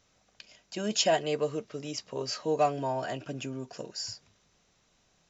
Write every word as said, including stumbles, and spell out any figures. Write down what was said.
Joo Chiat Neighbourhood Police Post Hougang Mall and Penjuru Close